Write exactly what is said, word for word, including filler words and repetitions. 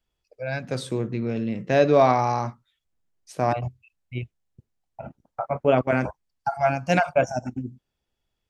Veramente assurdi quelli. Tedo a... sta in... ha proprio la quarant- la quarantena ha gasato tutti.